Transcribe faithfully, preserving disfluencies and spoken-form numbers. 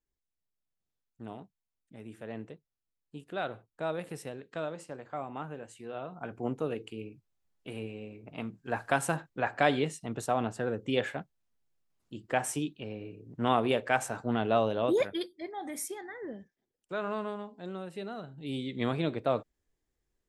¿no? Es diferente. Y claro, cada vez que se, ale- cada vez se alejaba más de la ciudad al punto de que eh, en las casas, las calles empezaban a ser de tierra y casi eh, no había casas una al lado de la Y otra. él, él no decía nada. Claro, no, no, no, él no decía nada. Y me imagino que estaba